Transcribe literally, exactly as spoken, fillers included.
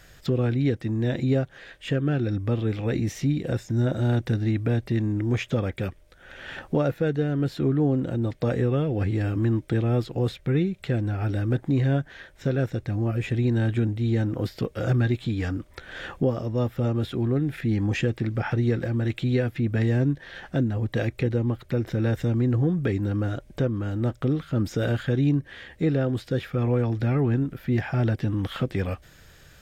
استرالية نائية شمال البر الرئيسي أثناء تدريبات مشتركة. وأفاد مسؤولون أن الطائرة وهي من طراز أوسبري كان على متنها ثلاثة وعشرين جنديا أمريكيا. وأضاف مسؤول في مشاة البحرية الأمريكية في بيان أنه تأكد مقتل ثلاثة منهم بينما تم نقل خمسة آخرين إلى مستشفى رويال داروين في حالة خطرة.